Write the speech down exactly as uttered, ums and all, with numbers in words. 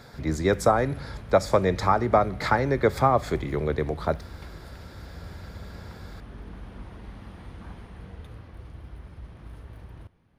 sein, dass von den Taliban keine Gefahr für die junge Demokratie